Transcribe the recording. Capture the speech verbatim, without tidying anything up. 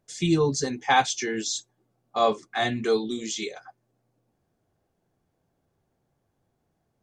fields and pastures of Andalusia.